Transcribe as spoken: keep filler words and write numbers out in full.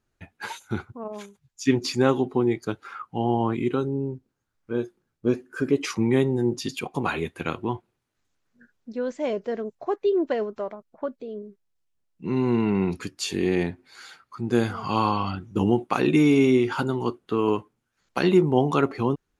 어. 지금 지나고 보니까 어 이런 왜 왜 그게 중요했는지 쪼끔 알겠더라고. 요새 애들은 코딩 배우더라, 코딩. 음 그치. 근데 어. 아 너무 빨리 하는 것도 빨리 뭔가를 배운